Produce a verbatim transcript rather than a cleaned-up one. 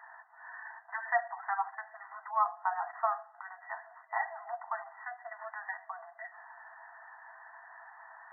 De fait, pour savoir ce qu'il vous doit à la fin de l'exercice N, vous prenez ce qu'il vous devait au début